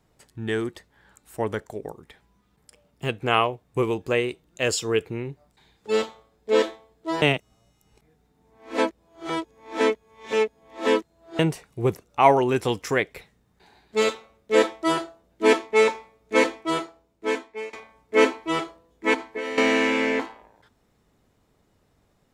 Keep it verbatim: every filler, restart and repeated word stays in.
note for the chord. And now we will play as written. And with our little trick.